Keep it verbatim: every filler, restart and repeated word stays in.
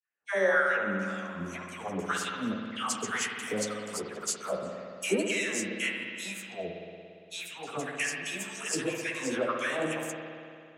and um, in prison, concentration camps, and all this different stuff. It is an evil, evil country, as evil as anything has ever been.